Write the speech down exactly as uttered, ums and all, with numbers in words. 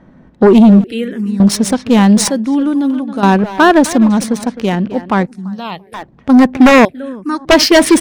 o ihimpil ang iyong sasakyan sa dulo ng lugar para sa mga sasakyan o parking lot. Pangatlo, magpasya sa